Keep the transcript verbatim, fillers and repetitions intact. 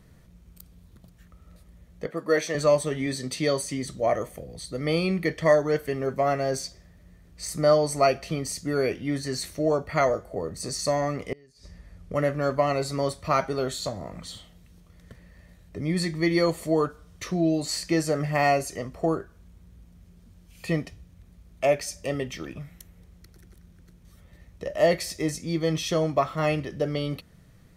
The progression is also used in T L C's Waterfalls. The main guitar riff in Nirvana's Smells Like Teen Spirit uses four power chords. This song is one of Nirvana's most popular songs. The music video for Tool's Schism has important X imagery. The X is even shown behind the main